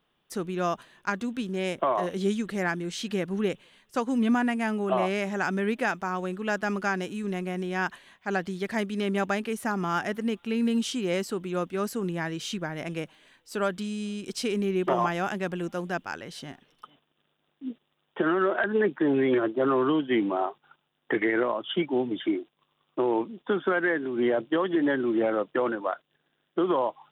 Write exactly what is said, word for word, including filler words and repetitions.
ဆိုပြီးတော့ အာ တူ ပီ နဲ့အရေးယူခဲ့တာမျိုးရှိခဲ့ဘူးတဲ့ဆိုခုမြန်မာနိုင်ငံကိုလည်းဟဲ့လားအမေရိကန်အပါအဝင်ကုလသမဂ္ဂနဲ့ E U နိုင်ငံတွေကဟဲ့လားဒီရခိုင်ပြည်နယ်မြောက်ပိုင်းကိစ္စမှာ ethnic cleansing ရှိတယ်ဆိုပြီးတော့ပြောဆိုနေရတွေရှိပါတယ်အငယ်ဆိုတော့ဒီအခြေအနေတွေပေါ်မှာရောအငယ်ဘယ်လိုသုံးသပ်ပါလဲရှင်ကျွန်တော်တို့ ethnic cleansing ကကျွန်တော်တို့ဒီမှာတကယ်တော့ရှိကိုမရှိဟိုသွဆွဲတဲ့လူတွေကပြောကျင်တဲ့လူတွေကတော့ပြောနေပါသို့တော့